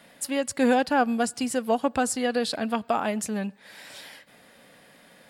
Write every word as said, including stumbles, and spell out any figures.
Was wir jetzt gehört haben, was diese Woche passiert ist, einfach bei Einzelnen.